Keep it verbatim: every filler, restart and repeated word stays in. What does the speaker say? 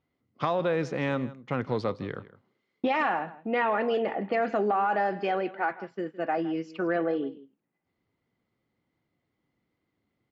holidays and trying to close out the year? Yeah, no, I mean, there's a lot of daily practices that I use to really